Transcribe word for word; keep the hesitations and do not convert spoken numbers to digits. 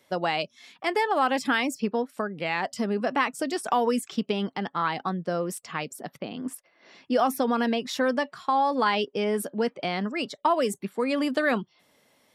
the way. And then a lot of times people forget to move it back. So just always keeping an eye on those types of things. You also want to make sure the call light is within reach. Always, before you leave the room,